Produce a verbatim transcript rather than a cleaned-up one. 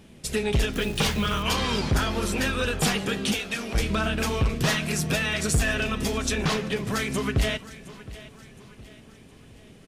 Stand up and get my own. I was never the type of kid to wait by the door and pack his bags. I sat on the porch and hoped and prayed for a dad.